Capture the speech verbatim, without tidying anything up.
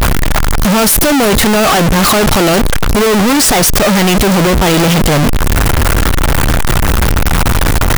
হস্তমৈথুনৰ অভ্যাসৰ ফলত লঘু স্বাস্থ্যহানিটো হ'ব পাৰিলেহেঁতেন।